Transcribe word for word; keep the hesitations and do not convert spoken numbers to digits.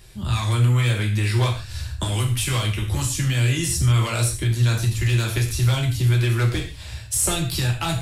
à renouer avec des joies en rupture avec le consumérisme. Voilà ce que dit l'intitulé d'un festival qui veut développer cinq